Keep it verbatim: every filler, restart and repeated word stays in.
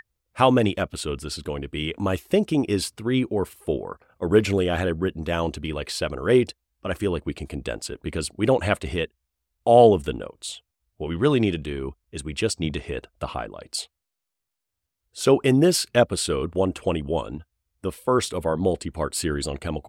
how many episodes this is going to be. My thinking is three or four. Originally, I had it written down to be like seven or eight, but I feel like we can condense it because we don't have to hit all of the notes. What we really need to do is we just need to hit the highlights. So in this episode, one twenty-one, the first of our multi-part series on chemical